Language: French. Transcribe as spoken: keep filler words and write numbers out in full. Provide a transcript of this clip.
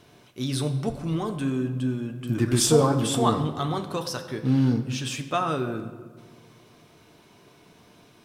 Et ils ont beaucoup moins de, de, de d'épaisseur, hein, du son à, à moins de corps. C'est-à-dire que mmh. je suis pas. Euh,